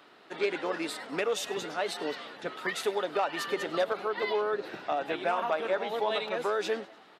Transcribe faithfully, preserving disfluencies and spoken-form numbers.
The day to go to these middle schools and high schools to preach the Word of God. These kids have never heard the Word. Uh, they're bound by every form of perversion.